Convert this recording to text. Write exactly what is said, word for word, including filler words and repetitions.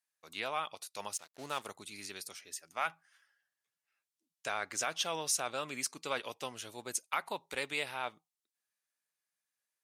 diela od Thomasa Kuhna v roku devätnásťstošesťdesiatdva, tak začalo sa veľmi diskutovať o tom, že vôbec ako prebieha